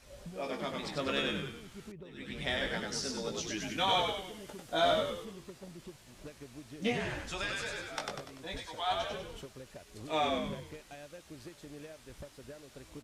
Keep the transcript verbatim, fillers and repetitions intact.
other companies coming in and wreaking havoc on the cymbal industry. No. Uh, yeah. So that's it. Uh, thanks for watching. Um,